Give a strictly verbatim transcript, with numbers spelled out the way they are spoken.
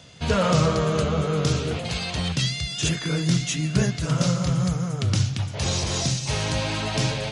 Čekajući vetar